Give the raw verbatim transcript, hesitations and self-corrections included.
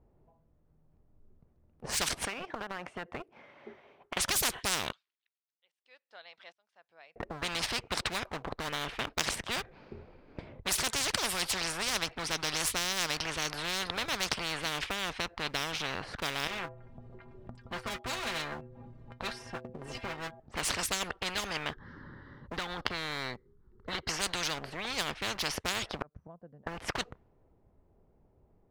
sortir de l'anxiété? Est-ce que ça te parle? Est-ce que tu as l'impression que ça peut être bénéfique pour toi ou pour ton enfant? Parce que les stratégies qu'on va utiliser avec nos adolescents, avec les adultes, même avec les enfants en fait d'âge scolaire, ne sont pas euh, tous différents. Ça se ressemble énormément. Donc, euh, l'épisode d'aujourd'hui, en fait, j'espère qu'il va pouvoir te donner un petit coup de